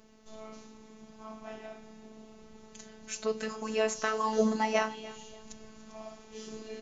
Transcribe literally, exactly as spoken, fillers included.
Что ты хуя стала умная?